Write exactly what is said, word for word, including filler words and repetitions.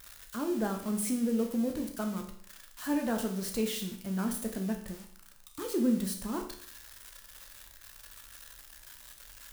Alda, on seeing the locomotive come up, hurried out of the station and asked the conductor, "Are you going to start?"